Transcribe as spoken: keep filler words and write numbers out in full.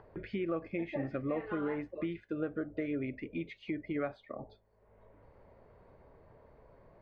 Q P locations have locally raised beef delivered daily to each Q P restaurant.